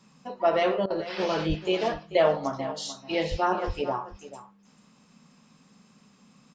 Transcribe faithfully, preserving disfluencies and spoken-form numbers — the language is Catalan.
Va veure la llitera d'Èumenes i es va retirar.